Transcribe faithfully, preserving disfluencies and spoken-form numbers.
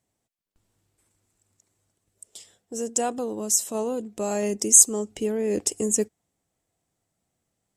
The double was followed by a dismal period in the